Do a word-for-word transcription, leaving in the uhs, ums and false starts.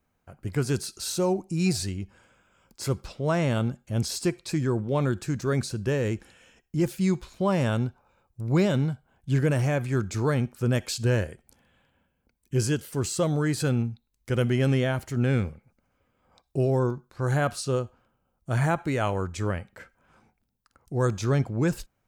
because it's so easy to plan and stick to your one or two drinks a day if you plan when you're going to have your drink the next day. Is it for some reason going to be in the afternoon, or perhaps a, a happy hour drink, or a drink with